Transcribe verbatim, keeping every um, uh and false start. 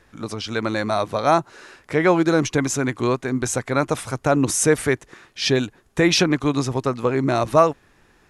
לא צריך לשלם עליהם העברה. כרגע הורידו להם שתים עשרה נקודות, הם בסכנת הפחתה נוספת של תשע נקודות נוספות על דברים מהעבר.